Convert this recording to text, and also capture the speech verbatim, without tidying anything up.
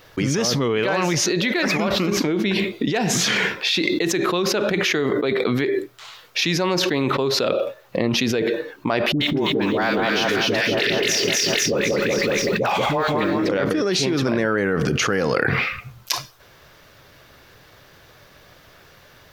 We this movie. Guys, we, did you guys watch this movie? Yes. She. It's a close-up picture of, like, vi- she's on the screen close-up, and she's like, my people have been ravaged for decades. Like, like, like, like, I feel like she was the narrator of the trailer.